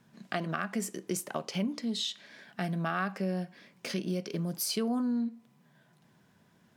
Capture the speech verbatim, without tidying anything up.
Eine Marke ist, ist authentisch, eine Marke kreiert Emotionen.